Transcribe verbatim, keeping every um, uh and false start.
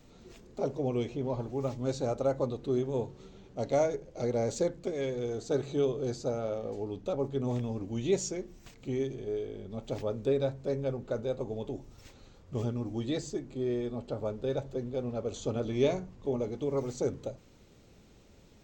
tal como lo dijimos algunos meses atrás cuando estuvimos acá, agradecerte, Sergio, esa voluntad, porque nos enorgullece que eh, nuestras banderas tengan un candidato como tú. Nos enorgullece que nuestras banderas tengan una personalidad como la que tú representas.